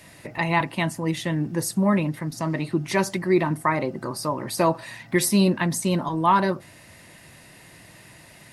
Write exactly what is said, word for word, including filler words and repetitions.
I had a cancellation this morning from somebody who just agreed on Friday to go solar. So you're seeing, I'm seeing a lot of